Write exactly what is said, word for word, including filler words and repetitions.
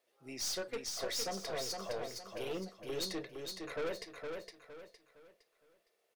These circuits are sometimes called gain-boosted current.